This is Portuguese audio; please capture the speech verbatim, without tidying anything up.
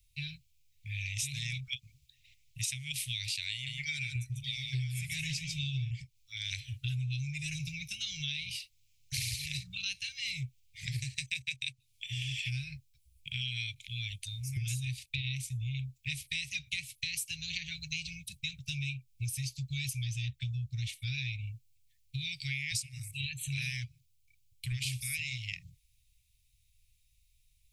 É, isso daí é o meu, esse é o meu forte. Aí eu me garanto. Do LoL, se garante no LoL. É. Ah, no LoL não me garanto muito não, mas eu vou lá também. Ah, pô, então... Mas F P S mesmo. F P S é porque F P S também eu já jogo desde muito tempo também. Não sei se tu conhece, mas é a época do Crossfire. Pô, conheço, mano. É, Crossfire...